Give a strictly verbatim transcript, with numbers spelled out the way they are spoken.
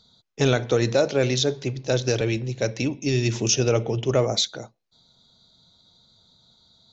En l'actualitat realitza activitats de reivindicatiu i de difusió de la cultura basca.